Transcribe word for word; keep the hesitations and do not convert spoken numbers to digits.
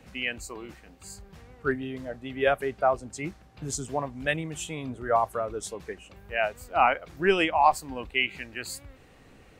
D N Solutions. Previewing our D V F eight thousand T. This is one of many machines we offer out of this location. Yeah, it's a really awesome location. Just